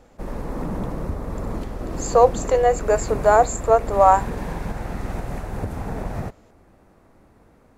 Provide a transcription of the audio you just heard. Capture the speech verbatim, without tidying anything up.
собственность государства два